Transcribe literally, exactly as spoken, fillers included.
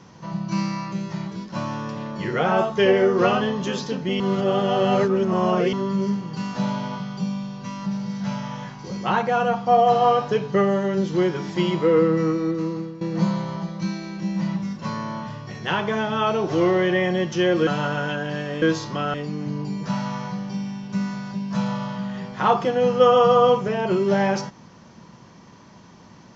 You're out there running just to be annoying. Well, I got a heart that burns with a fever, and I got a worried and a jealous mind. How can a love that'll last